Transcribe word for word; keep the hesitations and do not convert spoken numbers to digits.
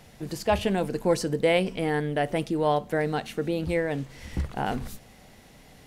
discussion over the course of the day, and I thank you all very much for being here, and um,